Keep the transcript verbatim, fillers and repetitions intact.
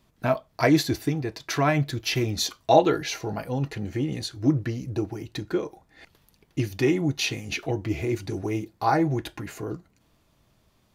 Now, I used to think that trying to change others for my own convenience would be the way to go. If they would change or behave the way I would prefer,